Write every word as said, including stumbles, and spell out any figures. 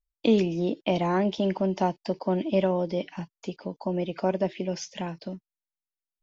Egli era anche in contatto con Erode Attico come ricorda Filostrato.